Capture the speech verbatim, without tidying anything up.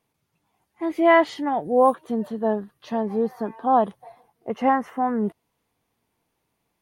As the astronaut walked into the translucent pod, it transformed into a fairy.